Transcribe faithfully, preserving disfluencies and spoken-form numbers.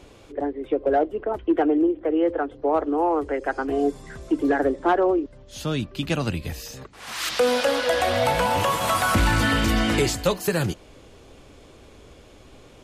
Transició ecològica i també el Ministeri de Transport, no? perquè també és titular del Faro. I... Soy Quique Rodríguez. Stock Ceramic.